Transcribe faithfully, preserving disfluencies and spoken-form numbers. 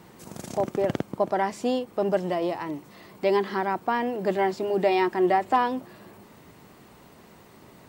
koperasi pemberdayaan dengan harapan generasi muda yang akan datang